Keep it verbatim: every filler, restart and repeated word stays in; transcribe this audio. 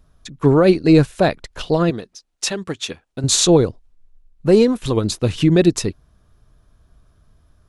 greatly affect climate, temperature, and soil. They influence the humidity,